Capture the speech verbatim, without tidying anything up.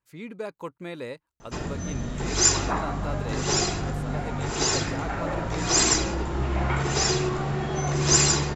Feedback ಕೊಟ್ಮೇಲೆ ಅದ್ರ್ ಬಗ್ಗೆ ನೀವೇನೂ ಮಾಡಲ್ಲ ಅಂತಾದ್ರೆ ಸಲಹೆ ಬೇಕಿದ್ರೆ ಯಾಕಾದ್ರೂ ಕೇಳ್ತೀನಿ.